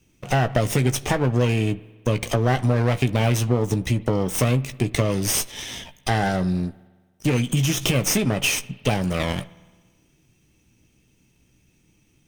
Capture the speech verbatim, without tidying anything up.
app, I think it's probably like a lot more recognizable than people think, because um, you know, you just can't see much down there.